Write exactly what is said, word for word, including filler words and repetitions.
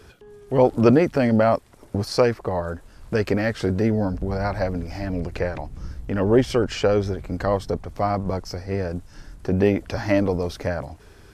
Well, the neat thing about with Safeguard, they can actually deworm without having to handle the cattle. You know, research shows that it can cost up to five bucks a head to de to handle those cattle.